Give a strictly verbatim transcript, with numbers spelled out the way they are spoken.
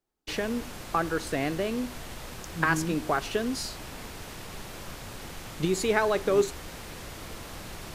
understanding, mm-hmm. asking questions. Do you see how like those